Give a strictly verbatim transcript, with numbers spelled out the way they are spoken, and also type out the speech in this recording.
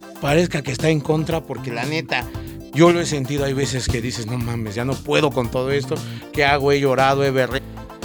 parezca que está en contra, porque la neta, yo lo he sentido, hay veces que dices, no mames, ya no puedo con todo esto, ¿qué hago? He llorado, he berreado.